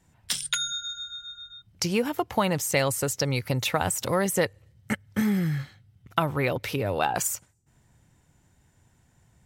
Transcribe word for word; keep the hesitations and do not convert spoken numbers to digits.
Do you have a point of sale system you can trust, or is it a real P O S?